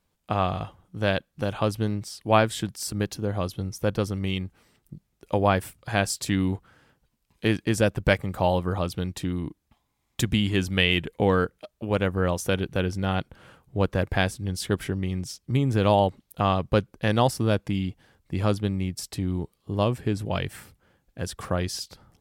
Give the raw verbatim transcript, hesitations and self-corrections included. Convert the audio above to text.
uh, that that husbands, wives should submit to their husbands. That doesn't mean a wife has to is, is at the beck and call of her husband to to be his maid or whatever else. That that is not what that passage in Scripture means means at all. Uh, but and also that the the husband needs to love his wife as Christ